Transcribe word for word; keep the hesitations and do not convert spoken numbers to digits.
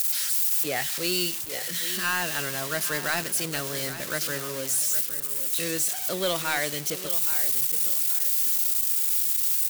Yeah, we, yeah, I, I don't know, Rough River, I haven't seen No Land, but Rough River was, it was a little higher than typical.